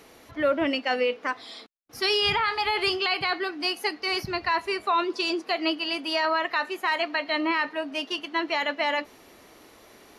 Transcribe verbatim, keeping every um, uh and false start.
Upload होने का wait था। सो so, ये रहा मेरा रिंग लाइट। आप लोग देख सकते हो इसमें काफ़ी फॉर्म चेंज करने के लिए दिया हुआ और काफ़ी सारे बटन है। आप लोग देखिए कितना प्यारा प्यारा